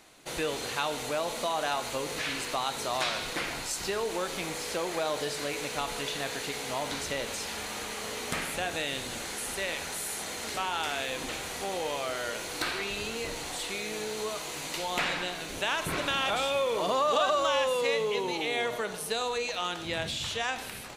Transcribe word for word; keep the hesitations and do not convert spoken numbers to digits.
built, how well thought out both of these bots are. Still working so well this late in the competition after taking all these hits. Seven, six, five, four, three, two, one. That's the match. Oh. One last hit in the air from Zoe on Yashef.